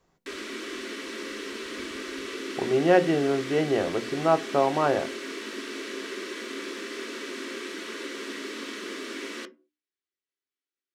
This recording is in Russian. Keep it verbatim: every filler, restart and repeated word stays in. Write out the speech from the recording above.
У меня день рождения восемнадцатого мая.